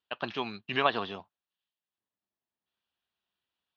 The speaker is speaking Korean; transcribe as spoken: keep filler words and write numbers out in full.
약간 좀 유명하죠. 그죠?